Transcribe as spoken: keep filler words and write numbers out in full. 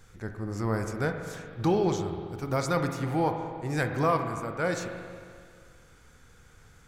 как вы называете, да, должен, это должна быть его, я не знаю, главная задача